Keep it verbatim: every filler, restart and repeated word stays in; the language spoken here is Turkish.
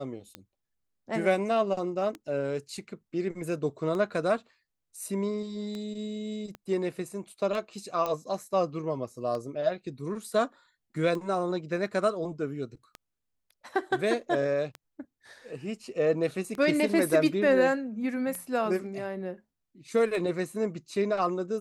alamıyorsun. Evet. Güvenli alandan e, çıkıp birimize dokunana kadar simit diye nefesini tutarak hiç ağız asla durmaması lazım. Eğer ki durursa güvenli alana gidene kadar onu dövüyorduk. Ve e, hiç e, nefesi Böyle nefesi kesilmeden birine bitmeden yürümesi lazım ne- yani. şöyle nefesinin biteceğini anladığı